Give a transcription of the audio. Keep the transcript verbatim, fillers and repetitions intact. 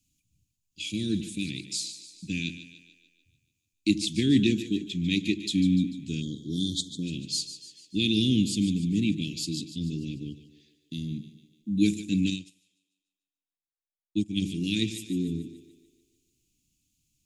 hard fights that it's very difficult to make it to the last boss, let alone some of the mini bosses on the level, um, with enough with enough life or